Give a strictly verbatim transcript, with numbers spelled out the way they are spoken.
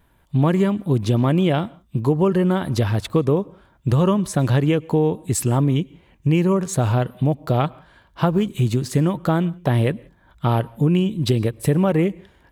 ᱢᱚᱨᱤᱭᱚᱢᱼᱩᱡᱼᱡᱟᱢᱟᱱᱤᱭᱟᱜ ᱜᱚᱵᱚᱞ ᱨᱮᱱᱟᱜ ᱡᱟᱦᱟᱡᱽ ᱠᱚᱫᱚ ᱫᱷᱚᱨᱚᱢ ᱥᱟᱸᱜᱷᱟᱨᱤᱭᱟᱹ ᱠᱚ ᱤᱥᱞᱟᱢᱤ ᱱᱤᱨᱚᱲ ᱥᱟᱦᱟᱨ ᱢᱚᱠᱠᱟ ᱦᱟᱹᱵᱤᱡ ᱦᱤᱡᱩᱜ ᱥᱮᱱᱚᱜ ᱠᱟᱱ ᱛᱟᱦᱮᱸᱫ ᱟᱨ ᱩᱱᱤ ᱡᱮᱜᱮᱫ ᱥᱮᱨᱢᱟ ᱨᱮ